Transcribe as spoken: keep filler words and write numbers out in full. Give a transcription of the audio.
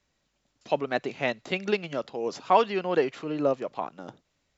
Problematic hand. Tingling in your toes. How do you know that you truly love your partner?